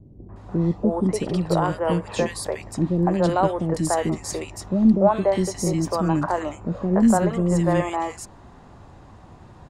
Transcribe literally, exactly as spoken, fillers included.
We will take him to our grave with respect, and Allah will decide his fate. One day to say to Anakali, the Salim is very nice.